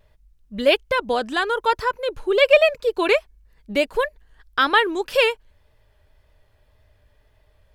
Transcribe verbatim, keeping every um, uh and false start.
ব্লেডটা বদলানোর কথা আপনি ভুলে গেলেন কী করে? দেখুন, আমার মুখে